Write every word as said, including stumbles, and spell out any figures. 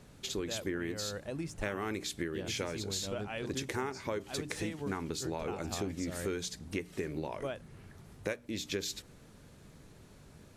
experience, our own experience yeah, shows us that you can't hope to keep numbers low until you sorry. first get them low. But that is just